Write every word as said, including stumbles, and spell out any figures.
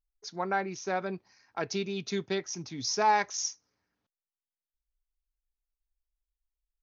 one ninety-seven, a T D, two picks, and two sacks.